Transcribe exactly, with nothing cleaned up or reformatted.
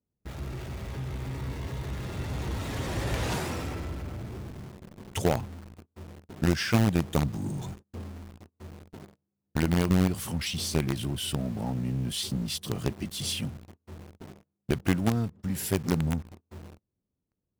trois. Le chant des tambours. Le murmure franchissait les eaux sombres en une sinistre répétition. De plus loin, plus faiblement.